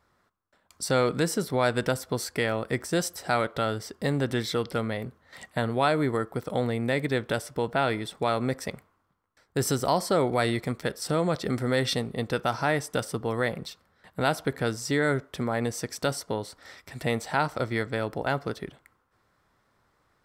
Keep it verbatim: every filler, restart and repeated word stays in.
So this is why the decibel scale exists how it does in the digital domain, and why we work with only negative decibel values while mixing. This is also why you can fit so much information into the highest decibel range, and that's because zero to minus six decibels contains half of your available amplitude.